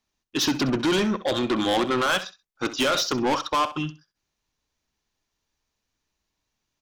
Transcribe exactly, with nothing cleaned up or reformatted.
Is het de bedoeling om de moordenaar het juiste moordwapen